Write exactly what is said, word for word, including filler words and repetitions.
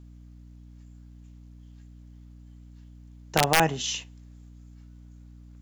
товарищ